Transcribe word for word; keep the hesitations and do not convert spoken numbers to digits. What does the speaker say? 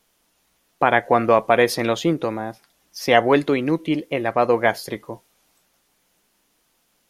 Para cuando aparecen los síntomas, se ha vuelto inútil el lavado gástrico.